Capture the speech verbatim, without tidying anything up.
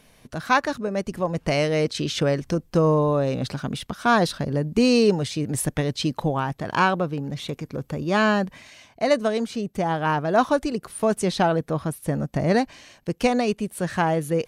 אחר כך באמת היא כבר מתארת שהיא שואלת אותו, אם יש לך משפחה, יש לך ילדים, או שהיא מספרת שהיא קוראת על ארבע, והיא מנשקת לו את היד. אלה דברים שהיא תיארה, אבל לא יכולתי לקפוץ ישר לתוך הסצנות האלה, וכן הייתי צריכה איזה